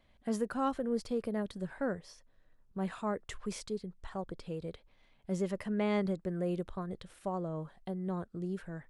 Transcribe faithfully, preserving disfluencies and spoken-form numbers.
As the coffin was taken out to the hearth, my heart twisted and palpitated, as if a command had been laid upon it to follow and not leave her.